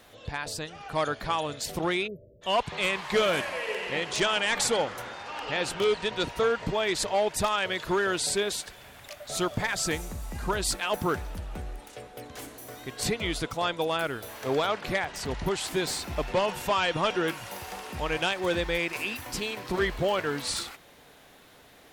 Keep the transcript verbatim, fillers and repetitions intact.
Passing, Carter Collins three, up and good. And John Axel has moved into third place all-time in career assist, surpassing Chris Alpert. Continues to climb the ladder. The Wildcats will push this above five hundred on a night where they made eighteen three-pointers.